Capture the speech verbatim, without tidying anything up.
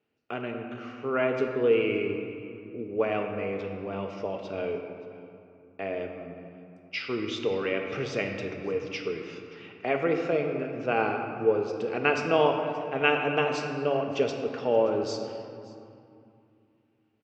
an incredibly well-made and well-thought-out, um, true story and presented with truth. Everything that was d and that's not and that and that's not just because